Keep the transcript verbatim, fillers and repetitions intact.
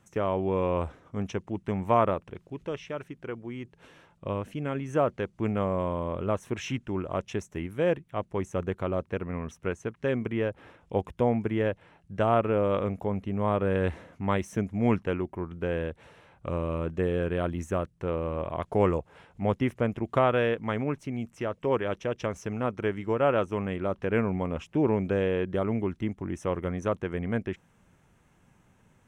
au uh, început în vara trecută și ar fi trebuit uh, finalizate până la sfârșitul acestei veri, apoi s-a decalat termenul spre septembrie, octombrie, dar uh, în continuare mai sunt multe lucruri de de realizat uh, acolo. Motiv pentru care mai mulți inițiatori a ceea ce a însemnat revigorarea zonei la terenul Mănăștur, unde de-a lungul timpului s-au organizat evenimente